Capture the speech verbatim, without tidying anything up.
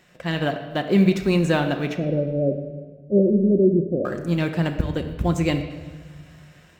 kind of that, that in-between zone that we try to avoid, or even the day before, you know, kind of build it, once again,